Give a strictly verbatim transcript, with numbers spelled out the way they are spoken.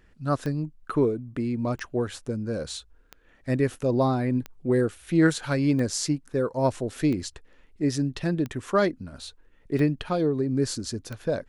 Nothing could be much worse than this. And if the line, where fierce hyenas seek their awful feast, is intended to frighten us, it entirely misses its effect.